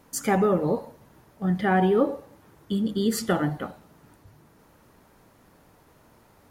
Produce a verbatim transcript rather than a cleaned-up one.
Scarborough, Ontario in East Toronto.